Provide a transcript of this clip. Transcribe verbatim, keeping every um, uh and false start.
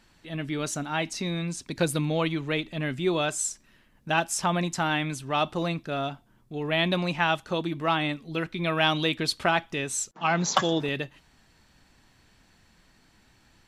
Interview us on iTunes, because the more you rate Interview Us, that's how many times Rob Pelinka will randomly have Kobe Bryant lurking around Lakers practice, arms folded.